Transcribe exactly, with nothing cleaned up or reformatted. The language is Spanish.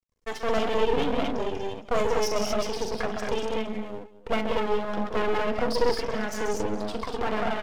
al aire libre, donde puedes hacer ejercicios de calistenia en plan de un pueblo de construcción, haces chicos para